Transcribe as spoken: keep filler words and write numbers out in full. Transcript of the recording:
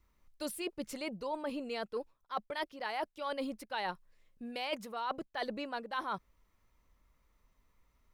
ਤੁਸੀਂ ਪਿਛਲੇ ਦੋ ਮਹੀਨਿਆਂ ਤੋਂ ਆਪਣਾ ਕਿਰਾਇਆ ਕਿਉਂ ਨਹੀਂ ਚੁਕਾਇਆ? ਮੈਂ ਜਵਾਬ ਤਲਬੀ ਮੰਗਦਾ ਹਾਂ।